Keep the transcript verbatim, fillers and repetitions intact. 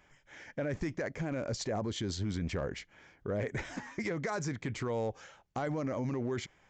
And I think that kind of establishes who's in charge, right? You know, God's in control. I want to, I'm going to worship